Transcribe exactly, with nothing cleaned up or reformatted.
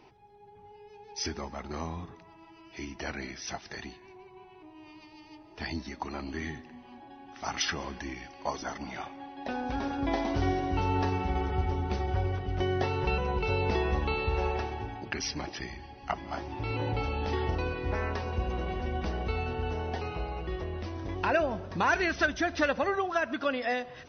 صدابردار حیدر صفدری، تهیه کننده فرشاد آذرنیا. قسمت اول. الو مرد حسابی، چرا تلفن رو قطع میکنی؟